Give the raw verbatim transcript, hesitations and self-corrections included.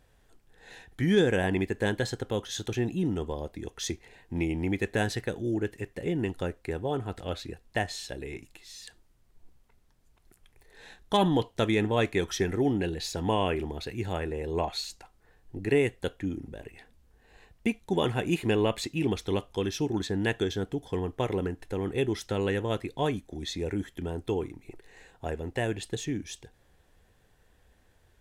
Pyörää nimitetään tässä tapauksessa tosin innovaatioksi, niin nimitetään sekä uudet että ennen kaikkea vanhat asiat tässä leikissä. Kammottavien vaikeuksien runnellessa maailmaa se ihailee lasta, Greta Thunbergia. Pikkuvanha ihmelapsi ilmastolakko oli surullisen näköisenä Tukholman parlamenttitalon edustalla ja vaati aikuisia ryhtymään toimiin, aivan täydestä syystä.